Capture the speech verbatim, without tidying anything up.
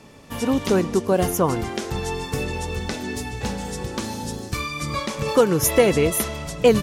Fruto en tu corazón. Con ustedes, el